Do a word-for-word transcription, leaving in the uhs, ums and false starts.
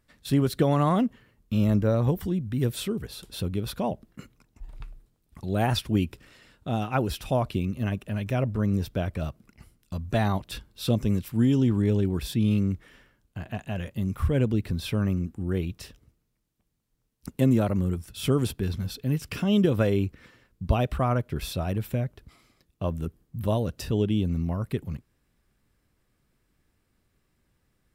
see what's going on, and uh, hopefully be of service. So give us a call. Last week, uh, I was talking, and I and I got to bring this back up, about something that's really, really we're seeing at, at an incredibly concerning rate in the automotive service business, and it's kind of a byproduct or side effect of the volatility in the market when it